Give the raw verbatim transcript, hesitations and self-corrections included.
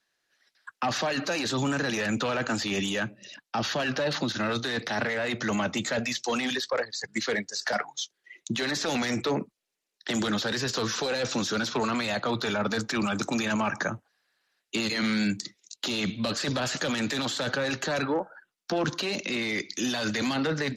A falta, y eso es una realidad en toda la Cancillería, a falta de funcionarios de carrera diplomática disponibles para ejercer diferentes cargos. Yo en este momento en Buenos Aires estoy fuera de funciones por una medida cautelar del Tribunal de Cundinamarca, eh, que básicamente nos saca del cargo porque eh, las demandas de